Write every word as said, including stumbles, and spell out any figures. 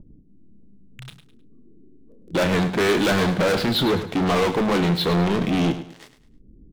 La gente, la gente a veces subestima algo como el insomnio y